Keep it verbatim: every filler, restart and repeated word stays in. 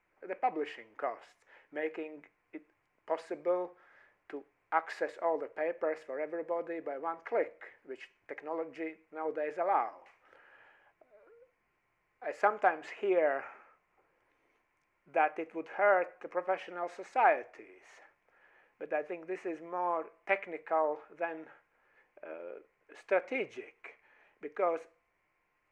the publishing costs, making it possible to access all the papers for everybody by one click, which technology nowadays allows. I sometimes hear that it would hurt the professional societies, but I think this is more technical than uh, strategic, because